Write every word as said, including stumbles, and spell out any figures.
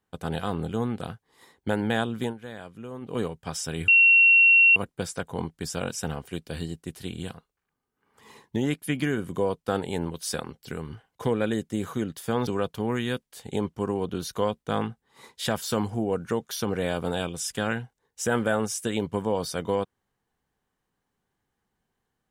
att han är annorlunda. Men Melvin Rävlund och jag passar ihop. Vi har varit bästa kompisar sedan han flyttade hit i trean. Nu gick vi Gruvgatan in mot centrum. Kolla lite i skyltfönster, Stora torget, in på Rådhusgatan. Tjafs om hårdrock som räven älskar. Sen vänster in på Vasagatan.